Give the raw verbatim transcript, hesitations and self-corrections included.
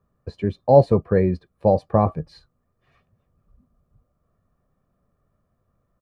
ancestors also praised false prophets.